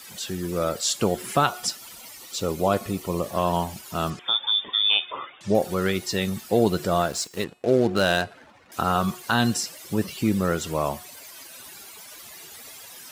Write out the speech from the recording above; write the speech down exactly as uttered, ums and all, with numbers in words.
to uh, store fat, so why people are, um, what we're eating, all the diets, it's all there, um, and with humor as well.